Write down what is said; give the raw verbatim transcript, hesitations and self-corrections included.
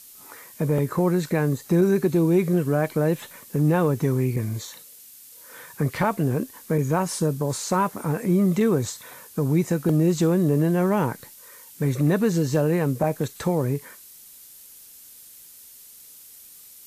Bij Cordes gans duidelijke doewigens raak leeft de nauwe doewigens. Een kabinet bij thus bosaf aan een duwis, de witha gunizio en linen Iraq. Bij nebbes zelly en bakkers Tory,